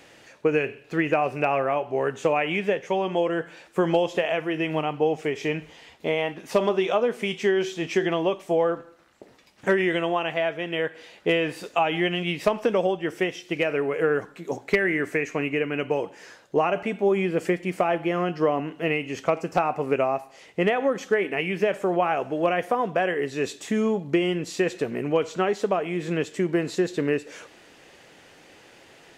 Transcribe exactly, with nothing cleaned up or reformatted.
with a three thousand dollar outboard. So I use that trolling motor for most of everything when I'm bow fishing. And some of the other features that you're going to look for, or you're going to want to have in there, is uh, you're going to need something to hold your fish together, or carry your fish when you get them in a boat. A lot of people use a fifty-five gallon drum and they just cut the top of it off, and that works great, and I use that for a while. But what I found better is this two bin system. And what's nice about using this two bin system is